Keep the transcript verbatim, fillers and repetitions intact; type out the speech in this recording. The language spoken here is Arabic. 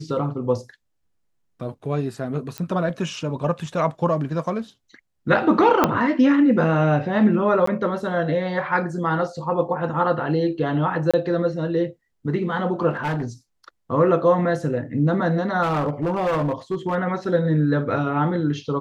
الصراحه في الباسكت. طب كويس يعني، بس بس انت ما لعبتش ما جربتش تلعب كوره قبل كده خالص؟ لا بجرب عادي يعني بقى، فاهم اللي هو لو انت مثلا ايه حجز مع ناس صحابك، واحد عرض عليك يعني، واحد زي كده مثلا قال لي ما تيجي معانا بكره الحجز، اقول لك اه مثلا. انما ان انا اروح لها مخصوص وانا مثلا اللي ابقى عامل